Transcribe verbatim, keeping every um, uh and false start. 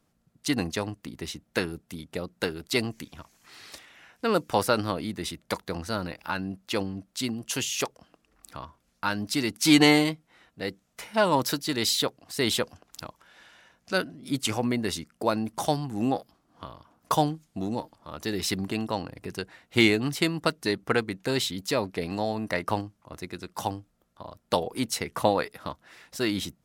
这两种地就是道地叫道种地哈。那么菩萨吼，伊就是着重啥呢？安将真出俗，吼，安这个真呢来跳出这个俗世俗，吼。那伊一方面就是观空无我，啊，空无我啊，这个心经讲的叫做行深不济，不离得时照见我皆空，哦，这叫做空，哦，度一切苦的哈。所以伊是